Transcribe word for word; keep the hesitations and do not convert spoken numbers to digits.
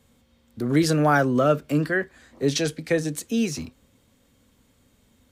The reason why I love Anchor is just because it's easy.